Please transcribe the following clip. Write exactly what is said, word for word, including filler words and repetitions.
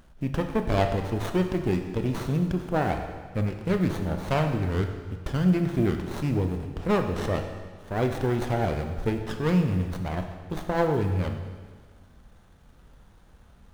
He took the path at so swift a gait that he seemed to fly, and at every small sound he heard, he turned in fear to see what was a terrible sight. Five stories high, and a freight train in his mouth was following him.